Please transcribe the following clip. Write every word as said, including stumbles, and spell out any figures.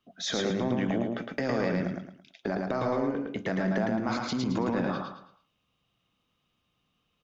Sur les bancs du groupe R E M, la parole est à Madame Martine Bonheur.